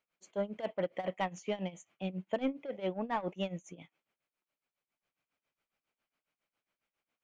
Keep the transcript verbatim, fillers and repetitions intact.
gustó interpretar canciones en frente de una audiencia.